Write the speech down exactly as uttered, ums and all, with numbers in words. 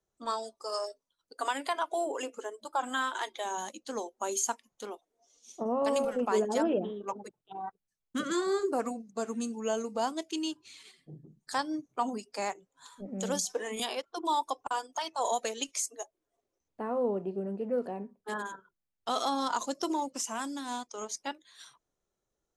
mau ke kemarin kan aku liburan tuh karena ada itu loh Waisak itu loh kan Oh, libur minggu lalu panjang ya? nih long weekend. Mm-mm, baru baru minggu lalu banget ini kan long weekend. Terus Mm-mm. sebenarnya itu mau ke pantai atau Obelix nggak? Tahu di Gunung Kidul kan? Nah, eh, eh, aku tuh mau ke sana. Terus kan